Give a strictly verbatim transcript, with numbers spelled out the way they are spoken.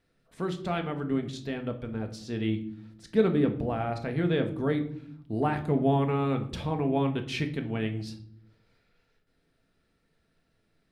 First time ever doing stand-up in that city. It's going to be a blast. I hear they have great Lackawanna and Tonawanda chicken wings.